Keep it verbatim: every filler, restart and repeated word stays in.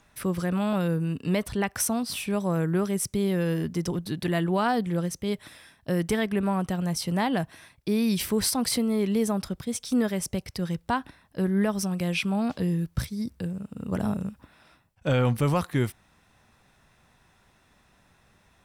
Il faut vraiment euh, mettre l'accent sur euh, le respect euh, des, de, de la loi, le respect euh, des règlements internationaux, et il faut sanctionner les entreprises qui ne respecteraient pas euh, leurs engagements euh, pris. Euh, voilà. Euh, on peut voir que